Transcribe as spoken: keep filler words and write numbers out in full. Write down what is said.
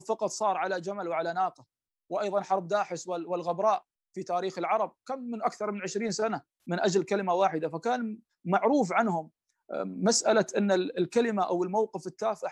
فقط صار على جمل وعلى ناقة. وأيضا حرب داحس والغبراء في تاريخ العرب كم من أكثر من عشرين سنة من أجل كلمة واحدة. فكان معروف عنهم مسألة أن الكلمة أو الموقف التافه